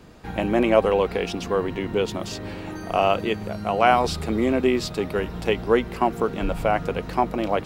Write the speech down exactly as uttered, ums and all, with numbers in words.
and many other locations where we do business. Uh, it allows communities to great, take great comfort in the fact that a company like